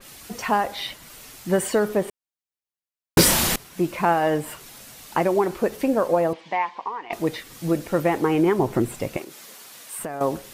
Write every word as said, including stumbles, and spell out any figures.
touch the surface because I don't want to put finger oil back on it, which would prevent my enamel from sticking. So